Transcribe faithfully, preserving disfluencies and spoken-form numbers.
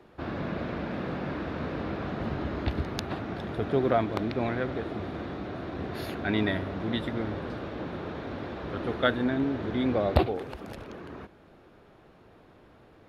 저쪽으로 한번 이동을 해보겠습니다. 아니네, 물이 지금 저쪽까지는 물인 것 같고